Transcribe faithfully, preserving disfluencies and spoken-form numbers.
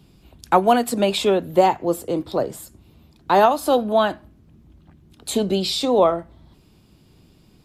I wanted to make sure that was in place. I also want to be sure